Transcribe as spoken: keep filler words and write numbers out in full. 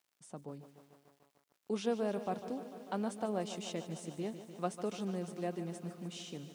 собой. Уже в аэропорту она стала ощущать на себе восторженные взгляды местных мужчин.